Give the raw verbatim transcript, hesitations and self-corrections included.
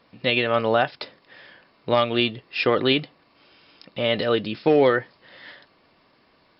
negative on the left, long lead, short lead, and L E D four,